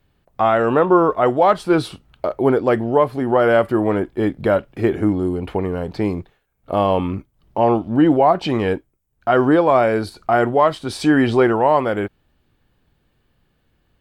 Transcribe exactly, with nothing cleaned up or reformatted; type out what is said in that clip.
I remember I watched this uh, when it like roughly right after when it, it got hit Hulu in twenty nineteen. Um, on rewatching it, I realized I had watched a series later on that it